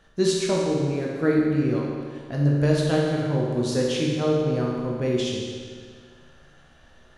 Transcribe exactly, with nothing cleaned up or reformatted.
This troubled me a great deal, and the best I could hope was that she held me on probation.